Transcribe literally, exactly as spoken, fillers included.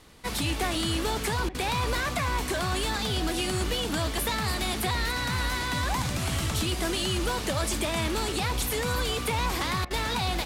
期待を込めてまた今宵も指を重ねた瞳を閉じても焼き付いて離れな